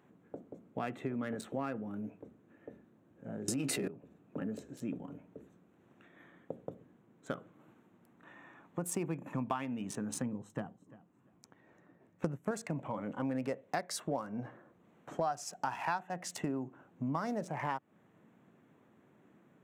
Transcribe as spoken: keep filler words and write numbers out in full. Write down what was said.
y two minus y one, uh, z two minus z one. So let's see if we can combine these in a single step. For the first component, I'm going to get x one plus a half x two minus a half